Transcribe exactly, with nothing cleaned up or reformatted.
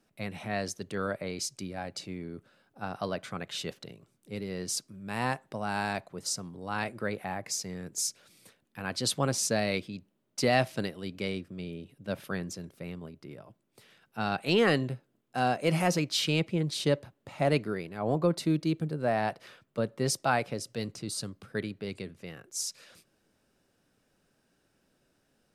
and has the Dura-Ace D I two uh, electronic shifting. It is matte black with some light gray accents. And I just want to say he definitely gave me the friends and family deal. Uh, and uh, it has a championship pedigree. Now, I won't go too deep into that, but this bike has been to some pretty big events.